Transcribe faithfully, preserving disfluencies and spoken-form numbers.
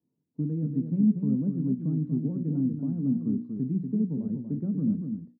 who they have detained for allegedly trying to organize violent groups to destabilize the government.